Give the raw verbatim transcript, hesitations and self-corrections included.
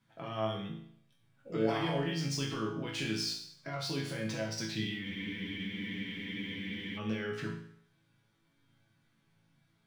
Um, uh, you know, or Wow. Ease and Sleeper, which is absolutely fantastic to you on there if you're